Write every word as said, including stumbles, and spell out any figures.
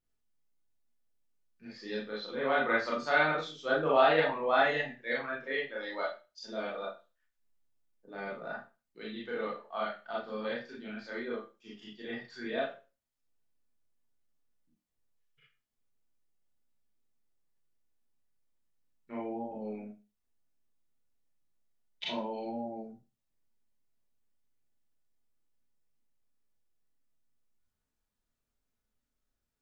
Sí, el profesor le da igual, el profesor sabe ganar su sueldo, vayas o no vayas, entregas una entrega y te da igual. Esa es la verdad, es la verdad. Oye, pero a, a todo esto yo no he sabido qué, qué quieres estudiar. No, no,